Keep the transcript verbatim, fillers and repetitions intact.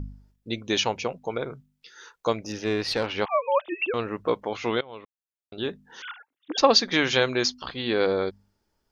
Ligue des Champions quand même. Comme disait Sergio, on ne joue pas pour jouer, on joue pour gagner. C'est ça aussi que j'aime l'esprit euh,